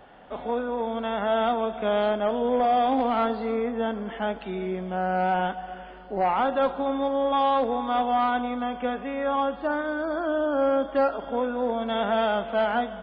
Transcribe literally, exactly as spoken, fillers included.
يأخذونها وكان الله عزيزا حكيما وعدكم الله مغانم كثيرة تأخذونها فعجل